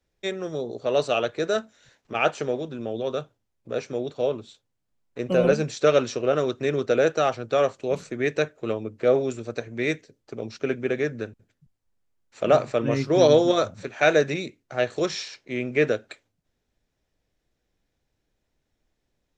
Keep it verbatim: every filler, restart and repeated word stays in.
انه خلاص على كده ما عادش موجود الموضوع ده، مبقاش موجود خالص. انت لازم مم. تشتغل شغلانه واتنين وتلاته عشان تعرف توفي بيتك، ولو متجوز وفاتح بيت تبقى مشكله كبيره جدا. فلا، ازاي فالمشروع كده؟ هو في الحاله دي هيخش ينجدك.